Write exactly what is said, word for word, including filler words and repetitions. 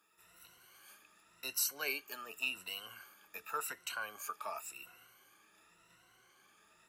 It's late in the evening, a perfect time for coffee.